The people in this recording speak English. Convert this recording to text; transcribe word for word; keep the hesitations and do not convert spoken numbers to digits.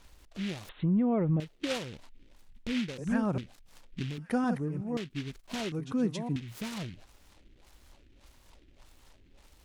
You are Signor of my soul. Paladin, may God reward you with all the good you can desire.